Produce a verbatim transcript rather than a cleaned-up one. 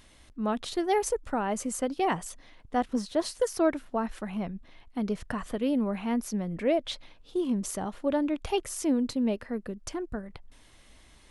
Much to their surprise, he said yes, that was just the sort of wife for him, and if Catherine were handsome and rich, he himself would undertake soon to make her good-tempered.